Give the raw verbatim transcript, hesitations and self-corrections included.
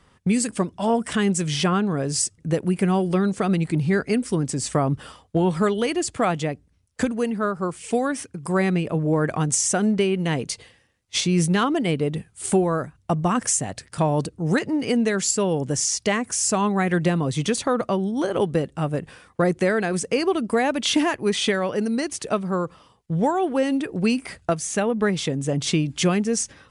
music from all kinds of genres that we can all learn from and you can hear influences from. Well, her latest project could win her her fourth Grammy Award on Sunday night. She's nominated for a box set called Written in Their Soul, the Stax Songwriter Demos. You just heard a little bit of it right there, and I was able to grab a chat with Cheryl in the midst of her whirlwind week of celebrations, and she joins us